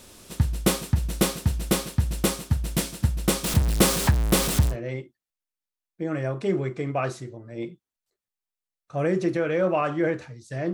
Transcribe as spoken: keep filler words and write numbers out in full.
你俾我哋有機會敬拜侍奉你，求你藉着你嘅話語去提醒。